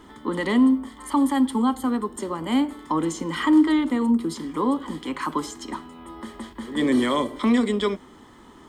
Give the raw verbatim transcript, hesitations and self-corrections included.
오늘은 성산 종합사회복지관의 어르신 한글 배움 교실로 함께 가보시지요. 여기는요, 학력 인정